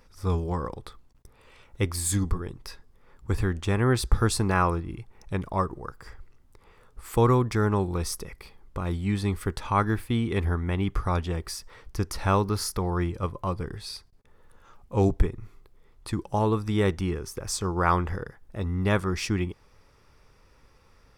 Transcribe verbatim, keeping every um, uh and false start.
the world. Exuberant, with her generous personality and artwork. Photojournalistic, by using photography in her many projects to tell the story of others. Open to all of the ideas that surround her and never shooting